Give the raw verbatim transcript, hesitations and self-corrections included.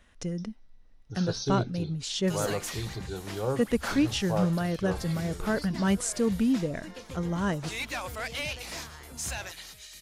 did, and the thought made me shiver, that the creature whom I had left in my apartment might still be there, alive.